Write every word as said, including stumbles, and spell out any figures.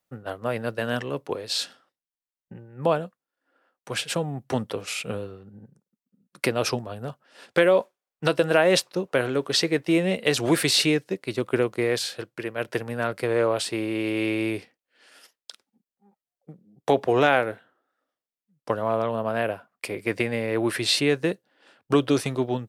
¿no? Y no tenerlo, pues, mm, bueno, pues son puntos eh, que no suman, ¿no? Pero no tendrá esto, pero lo que sí que tiene es Wi-Fi siete, que yo creo que es el primer terminal que veo así popular, por llamarlo de alguna manera, que, que tiene Wi-Fi siete, Bluetooth cinco punto